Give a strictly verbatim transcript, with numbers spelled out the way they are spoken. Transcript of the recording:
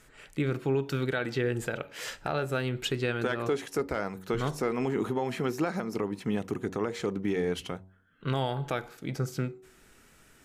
Liverpoolu tu wygrali dziewięć zero, ale zanim przejdziemy to do... jak ktoś chce ten, ktoś no. chce, no musi, chyba musimy z Lechem zrobić miniaturkę, to Lech się odbije jeszcze. No tak, idąc tym